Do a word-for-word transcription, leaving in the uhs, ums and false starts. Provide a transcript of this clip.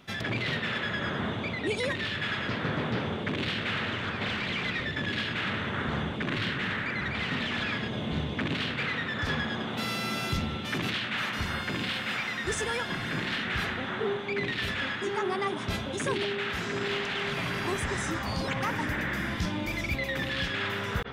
右よ。後ろよ。時間がないわ。急いで。もう少し頑張る。